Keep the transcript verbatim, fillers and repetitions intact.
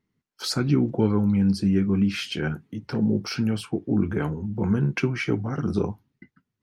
"Wsadził głowę między jego liście i to mu przyniosło ulgę, bo męczył się bardzo."